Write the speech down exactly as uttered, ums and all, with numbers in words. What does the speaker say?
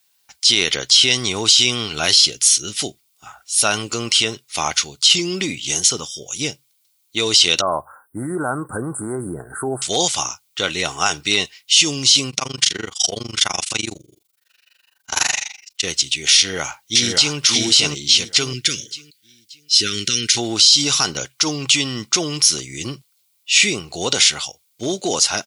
借着牵牛星来写词赋啊，三更天发出青绿颜色的火焰，又写到盂兰盆节演说佛法，这两岸边凶星当值，红沙飞舞。哎，这几句诗啊，已经出现了一些征兆。想当初西汉的中君钟子云殉国的时候，不过才